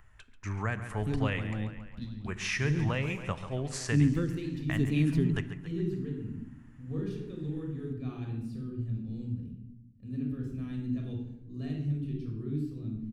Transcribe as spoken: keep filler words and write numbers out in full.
dreadful plague, which should lay the whole city. In verse eight, Jesus and answered, the... "It is written, worship the Lord your God and serve him only." And then in verse nine, the devil led him to Jerusalem